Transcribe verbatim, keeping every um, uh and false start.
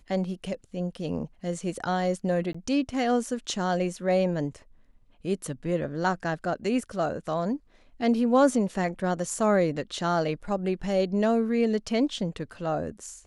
And he kept thinking, as his eyes noted details of Charlie's raiment, "It's a bit of luck I've got these clothes on." And he was in fact rather sorry that Charlie probably paid no real attention to clothes.